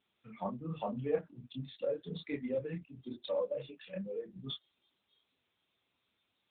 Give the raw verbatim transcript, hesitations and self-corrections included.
Im Handel, Handwerk und Dienstleistungsgewerbe gibt es zahlreiche kleinere Industrien.